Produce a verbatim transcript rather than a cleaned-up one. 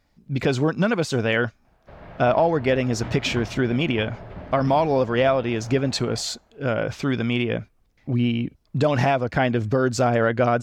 because we're none of us are there. Uh, all we're getting is a picture through the media. Our model of reality is given to us uh, through the media. We don't have a kind of bird's eye or a God's